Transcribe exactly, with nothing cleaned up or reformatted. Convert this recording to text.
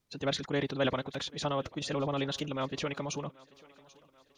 ja värskelt kureeritud väljapanekuteks, mis annavad kunstielule vanalinnas kindlama ja ambitsioonikama suuna.